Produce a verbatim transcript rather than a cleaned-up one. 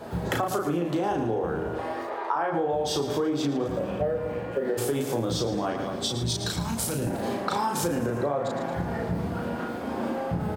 Comfort me again, Lord. I will also praise you with the heart for your faithfulness, O my God. So he's confident, confident of God's